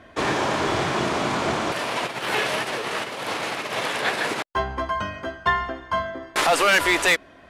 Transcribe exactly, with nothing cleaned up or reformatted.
I was wondering if you could take